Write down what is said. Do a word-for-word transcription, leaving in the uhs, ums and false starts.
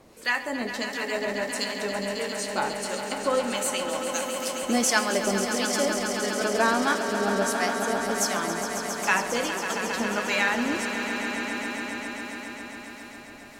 Si tratta nel centro di aggregazione giovanile dello spazio e poi messa in onda. Noi siamo le conduttrici del programma Il Mondo Spezia Affezioni. Kateri, diciannove anni.